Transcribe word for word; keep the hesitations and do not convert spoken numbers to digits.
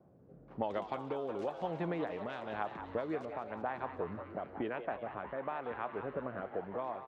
เหมาะกับคอนโดหรือว่าห้องที่ไม่ใหญ่มากนะครับแวะเวียนมาฟังกันได้ครับผมกับปีนัดแปดสาขาใกล้บ้านเลยครับหรือถ้าจะมาหาผมก็